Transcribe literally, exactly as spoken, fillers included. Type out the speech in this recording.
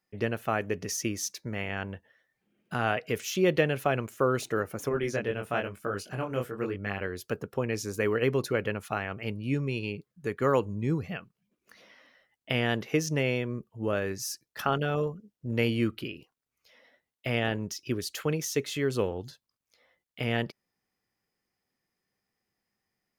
identified the deceased man. Uh, if she identified him first or if authorities identified him first, I don't know if it really matters. But the point is, is they were able to identify him, and Yumi, the girl, knew him. And his name was Kano Neyuki. And he was twenty-six years old. And